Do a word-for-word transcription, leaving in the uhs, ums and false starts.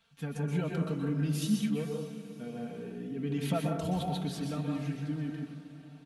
T'as, t'as vu un peu comme le Messi, tu vois. Il euh, y avait les femmes en trans parce que c'est l'un des jeux vidéo les plus